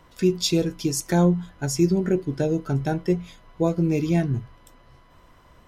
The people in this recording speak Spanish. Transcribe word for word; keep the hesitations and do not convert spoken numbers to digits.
Fischer-Dieskau ha sido un reputado cantante wagneriano.